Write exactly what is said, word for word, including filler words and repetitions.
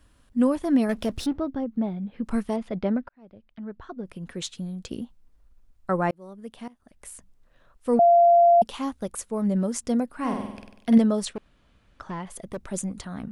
North America peopled by men who profess a democratic and republican Christianity, a rival of the Catholics. For the Catholics form the most democratic and the most class at the present time.